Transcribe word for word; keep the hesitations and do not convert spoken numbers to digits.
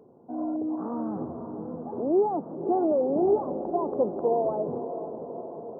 Yes, Jimmy, yes, that's a boy.